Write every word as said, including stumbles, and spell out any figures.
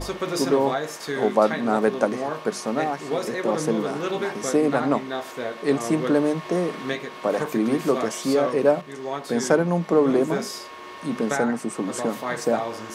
o van a haber tales personajes, esto va a ser las, las escenas, no. Él simplemente, para escribir, lo que hacía era pensar en un problema y pensar en su solución. O sea,